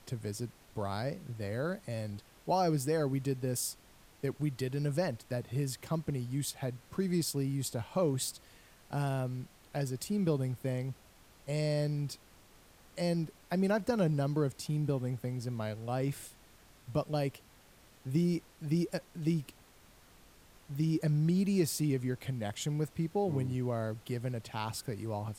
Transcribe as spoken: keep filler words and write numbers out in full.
to visit Bry there. And while I was there, we did this, that we did an event that his company used had previously used to host um, as a team building thing. And, and I mean, I've done a number of team building things in my life, but like the, the, uh, the, the immediacy of your connection with people mm. when you are given a task that you all have